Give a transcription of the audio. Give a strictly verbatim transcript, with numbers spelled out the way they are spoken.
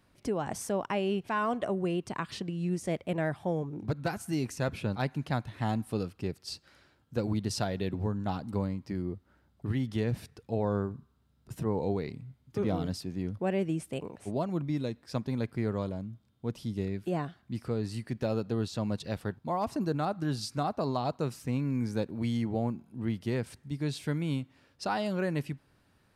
to us. So I found a way to actually use it in our home. But that's the exception. I can count a handful of gifts that we decided we're not going to re-gift or throw away, to Mm-mm. be honest with you. What are these things? One would be like something like Kuya Roland, what he gave. Yeah. Because you could tell that there was so much effort. More often than not, there's not a lot of things that we won't re-gift. Because for me, sayang rin if you